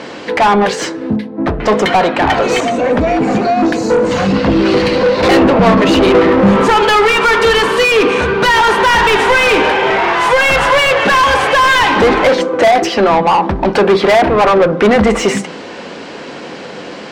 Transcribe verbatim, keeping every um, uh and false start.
Kamers tot de barricades. En de war machine. From the river to the sea, Palestine be free! Free, free Palestine! Het heeft echt tijd genomen om te begrijpen waarom we binnen dit systeem